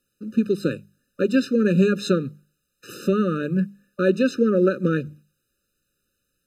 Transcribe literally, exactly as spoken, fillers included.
People say, I just want to have some fun. I just want to let my